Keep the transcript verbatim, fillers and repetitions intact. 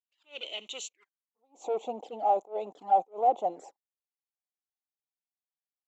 And just researching King Arthur and King Arthur legends.